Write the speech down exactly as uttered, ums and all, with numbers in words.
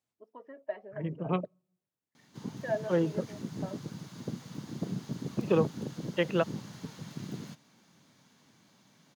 उसको सिर्फ पैसे वही समझो। तो। चलो वही ठीक है तो। फिर। हाँ। चलो एक लाख